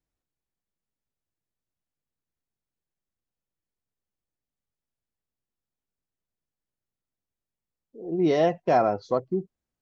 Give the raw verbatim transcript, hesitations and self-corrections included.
Ele é, cara, só que